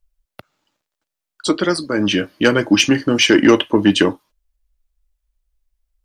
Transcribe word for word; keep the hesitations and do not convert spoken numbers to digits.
Co teraz będzie? Janek uśmiechnął się i odpowiedział.